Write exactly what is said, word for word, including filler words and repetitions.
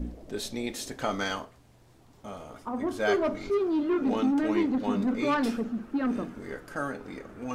This needs to come out uh, exactly one point one eight. We are currently at one.